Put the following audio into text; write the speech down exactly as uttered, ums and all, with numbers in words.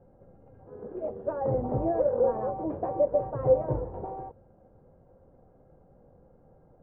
¡Vieja de mierda! ¡La puta que te parió!